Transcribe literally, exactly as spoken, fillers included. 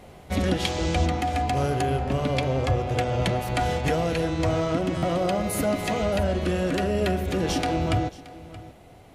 یار من هم سفر گرفت عشق من